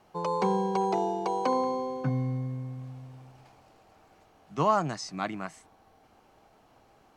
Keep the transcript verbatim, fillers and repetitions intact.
ドアが閉まります。